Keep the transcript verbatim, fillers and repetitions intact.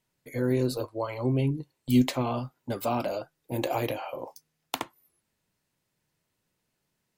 Areas of Wyoming, Utah, Nevada, and Idaho.